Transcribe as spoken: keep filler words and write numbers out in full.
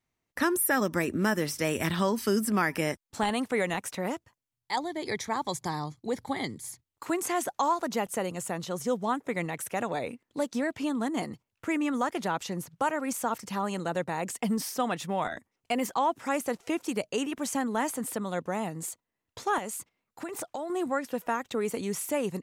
Come celebrate Mother's Day at Whole Foods Market. Planning for your next trip? Elevate your travel style with Quince. Quince has all the jet-setting essentials you'll want for your next getaway, like European linen, premium luggage options, buttery soft Italian leather bags, and so much more. And is all priced at fifty to eighty percent less than similar brands. Plus, Quince only works with factories that use safe and